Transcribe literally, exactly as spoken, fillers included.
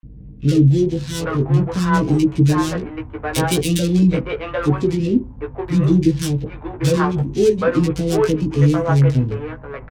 ngal gogo ha ko ha ko lekki banal e engal wonde ko kudi ni di gogo ha ko bari oldi ina tawa kadi e